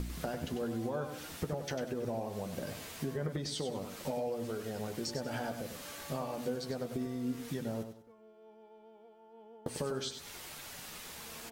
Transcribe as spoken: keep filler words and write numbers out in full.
back to where you were, but don't try to do it all in one day. You're going to be sore all over again. Like, it's going to happen. Um, there's going to be, you know, the first